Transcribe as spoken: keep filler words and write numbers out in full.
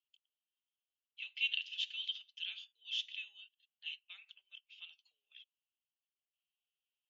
Jo kinne it ferskuldige bedrach oerskriuwe nei it banknûmer fan it koar.